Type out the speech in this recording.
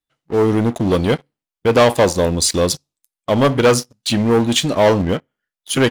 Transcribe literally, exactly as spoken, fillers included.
o ürünü kullanıyor ve daha fazla alması lazım. Ama biraz cimri olduğu için almıyor. Sürekli